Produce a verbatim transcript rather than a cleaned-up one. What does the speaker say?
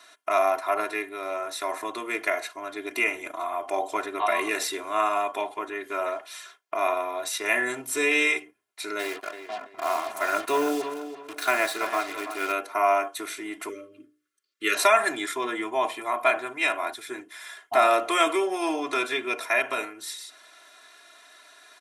啊，他的这个小说都被改成了这个电影啊，包括这个《白夜行》啊，包括这个啊《闲人贼》之类的啊，反正都看下去的话，你会觉得它就是一种，也算是你说的犹抱琵琶半遮面吧，就是呃东野圭吾的这个台本。